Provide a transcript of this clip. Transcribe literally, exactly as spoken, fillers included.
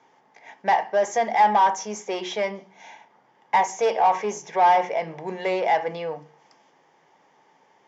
MacPherson M R T Station, Estate Office Drive and Boon Lay Avenue.